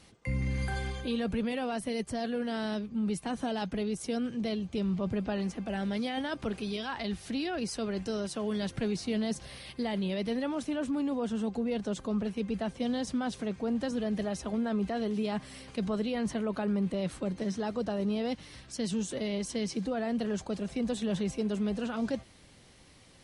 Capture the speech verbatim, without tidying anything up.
Y lo primero va a ser echarle una, un vistazo a la previsión del tiempo. Prepárense para mañana porque llega el frío y sobre todo, según las previsiones, la nieve. Tendremos cielos muy nubosos o cubiertos con precipitaciones más frecuentes durante la segunda mitad del día que podrían ser localmente fuertes. La cota de nieve se, sus, eh, se situará entre los cuatrocientos y los seiscientos metros, aunque